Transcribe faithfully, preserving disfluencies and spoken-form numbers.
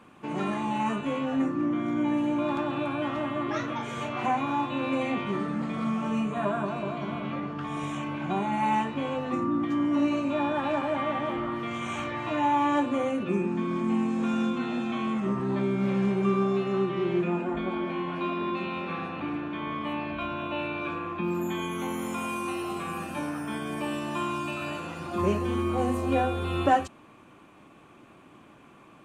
It was your